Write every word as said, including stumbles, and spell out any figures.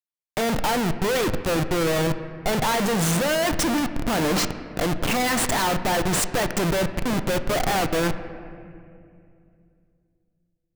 and ungrateful girl, and I deserve to be punished and cast out by respectable people forever.